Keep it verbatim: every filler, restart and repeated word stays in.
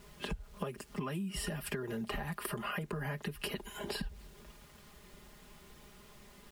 like lace after an attack from hyperactive kittens.